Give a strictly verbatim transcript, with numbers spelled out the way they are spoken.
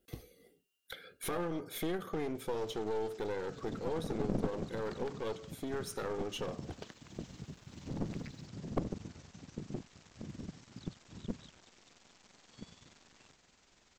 Fearim fíor-chuain fáilte romh go léir chuig áras an Uachtaráin ar an ócáid fíor-stairiúil seo.